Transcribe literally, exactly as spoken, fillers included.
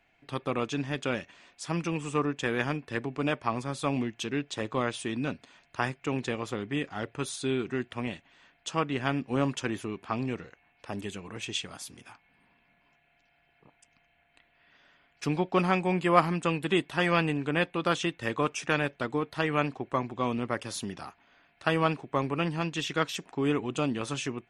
더 떨어진 해저에 삼중수소를 제외한 대부분의 방사성 물질을 제거할 수 있는 다핵종 제거 설비 알프스를 통해 처리한 오염처리수 방류를 단계적으로 실시해왔습니다. 중국군 항공기와 함정들이 타이완 인근에 또다시 대거 출현했다고 타이완 국방부가 오늘 밝혔습니다. 타이완 국방부는 현지 시각 십구일 오전 여섯 시부터